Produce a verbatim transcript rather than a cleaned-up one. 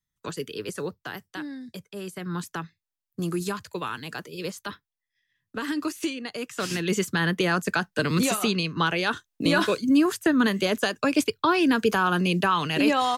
positiivisuutta, että mm. et ei semmoista niin kuin jatkuvaa negatiivista. Vähän kuin siinä Ex-Onnellisissa, mä en tiedä, ootko sä kattonut, mutta Joo. se Sini-Maria. Niin kuin, just semmoinen, tiedätkö, että oikeasti aina pitää olla niin downeri. Joo.